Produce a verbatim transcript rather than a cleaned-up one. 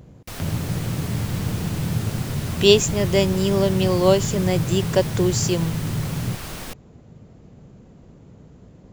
песня данила милохина дико тусим